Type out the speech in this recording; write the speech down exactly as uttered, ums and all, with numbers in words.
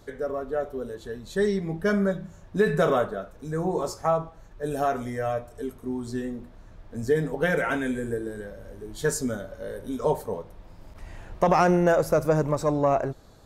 الدراجات ولا شيء، شيء مكمل للدراجات اللي هو اصحاب الهارليات، الكروزنج، انزين، وغير عن شو اسمه الاوف رود. طبعا استاذ فهد ما شاء الله